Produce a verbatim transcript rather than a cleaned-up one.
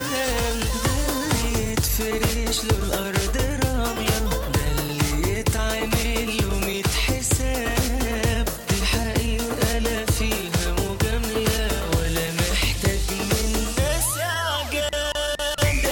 تفرش له الأرض رملة، ده اللي يتعمل له ميت حساب. دي حقيقة لا فيها مجاملة ولا محتاج من ناس